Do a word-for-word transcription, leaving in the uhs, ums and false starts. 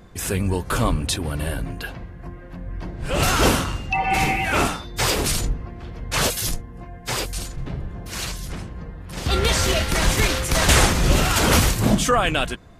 Everything will come to an end. Initiate retreat! Try not to...